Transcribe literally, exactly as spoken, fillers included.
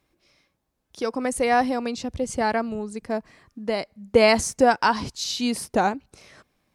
que eu comecei a realmente apreciar a música de, desta artista.